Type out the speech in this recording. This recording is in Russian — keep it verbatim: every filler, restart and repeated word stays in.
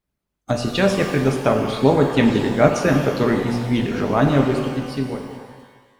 А сейчас я предоставлю слово тем делегациям, которые изъявили желание выступить сегодня.